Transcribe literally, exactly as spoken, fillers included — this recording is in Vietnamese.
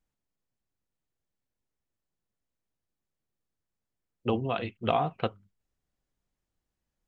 Đúng vậy đó, thật.